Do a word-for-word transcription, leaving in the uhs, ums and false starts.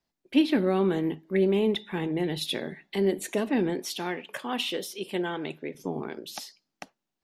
Peter Roman remained Prime Minister, and its government started cautious economic reforms.